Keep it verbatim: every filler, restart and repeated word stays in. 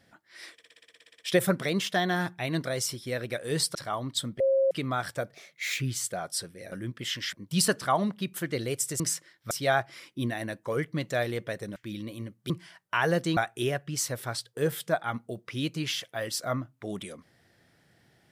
Stefan Brennsteiner, einunddreißigjähriger Österreicher, zum Be gemacht hat, Skistar zu werden. Olympischen Spielen. Dieser Traum gipfelte letztes Jahr in einer Goldmedaille bei den Spielen in Peking. Allerdings war er bisher fast öfter am O P-Tisch als am Podium.